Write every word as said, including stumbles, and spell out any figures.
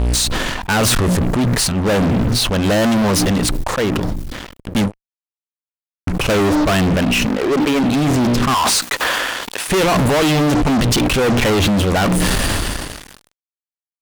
as with the Greeks and Romans, when learning was in its cradle, to be clothed by invention. It would be an easy task to fill up volumes upon particular occasions without